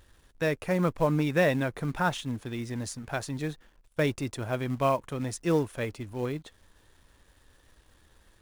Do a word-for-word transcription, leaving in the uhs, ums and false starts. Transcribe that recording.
There came upon me then a compassion for these innocent passengers, fated to have embarked on this ill-fated voyage.